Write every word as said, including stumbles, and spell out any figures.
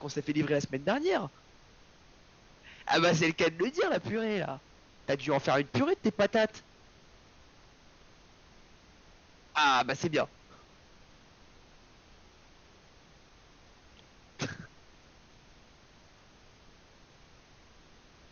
qu'on s'est fait livrer la semaine dernière. Ah bah c'est le cas de le dire, la purée là. T'as dû en faire une purée de tes patates. Ah bah c'est bien.